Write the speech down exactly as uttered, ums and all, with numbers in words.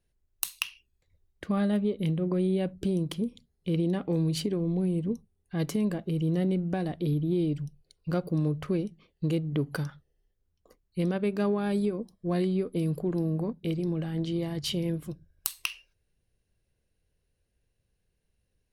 Twalabye endogoyi ya pinki erina omukira omweru ate nga erina n'ebbala eryeru nga ku mutwe ng'edduka. Emabega waayo waliyo enkulungo eri mu langi ya kyenvu.